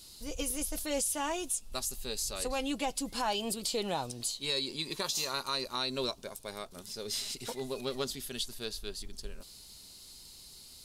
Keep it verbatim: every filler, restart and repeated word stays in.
Is this the first side? That's the first side. So when you get to Pines, we turn round? Yeah, you, you can actually, I, I, I know that bit off by heart now, so if, once we finish the first verse, you can turn it around.